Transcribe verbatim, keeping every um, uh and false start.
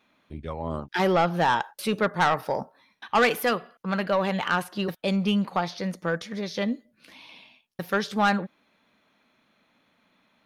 we go on. I love that. Super powerful. All right. So I'm going to go ahead and ask you ending questions per tradition. The first one,